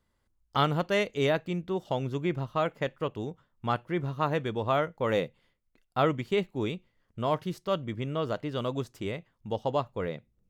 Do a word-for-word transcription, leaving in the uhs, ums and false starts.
আনহাতে এয়া কিন্তু সংযোগী ভাষাৰ ক্ষেত্ৰতো মাতৃভাষাহে ব্যৱহাৰ কৰে আৰু বিশেষকৈ নৰ্থ ইষ্টত বিভিন্ন জাতি-জনগোষ্ঠীয়ে বসবাস কৰে